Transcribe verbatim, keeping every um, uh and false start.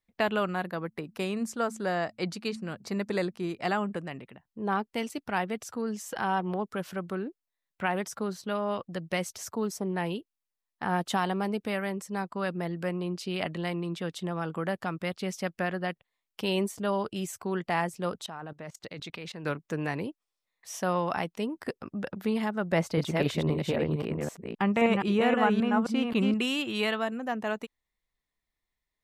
సెక్టార్‌లో ఉన్నారు కాబట్టి కెయిన్స్‌లో అసలు ఎడ్యుకేషన్ చిన్న పిల్లలకి ఎలా ఉంటుందండి ఇక్కడ? నాకు తెలిసి private schools are more preferable. Private స్కూల్స్‌లో ద బెస్ట్ స్కూల్స్ ఉన్నాయి. ఆహ్, చాలామంది పేరెంట్స్ నాకు మెల్బర్న్ నుంచి, అడలైడ్ నుంచి వచ్చిన వాళ్ళు కూడా కంపేర్ చేసి చెప్పారు దట్ కేన్స్‌లో ఈ స్కూల్ టాజ్‌లో చాలా బెస్ట్ ఎడ్యుకేషన్ దొరుకుతుందని. So I think we have a best education in here in Cannes. అంటే ఇయర్ వన్ నుంచి కిండీ, ఇయర్ వన్ దాని తర్వాత